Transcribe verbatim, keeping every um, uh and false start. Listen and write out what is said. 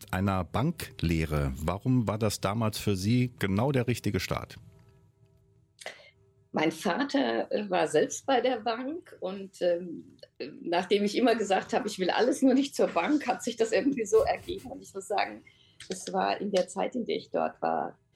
einer Banklehre. Warum war das damals für Sie genau der richtige Start? Mein Vater war selbst bei der Bank und ähm, nachdem ich immer gesagt habe, ich will alles nur nicht zur Bank, hat sich das irgendwie so ergeben. Und ich muss sagen, es war in der Zeit, in der ich dort war,